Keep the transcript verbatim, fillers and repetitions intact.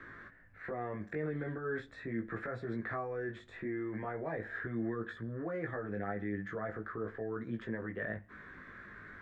from family members to professors in college to my wife, who works way harder than I do to drive her career forward each and every day.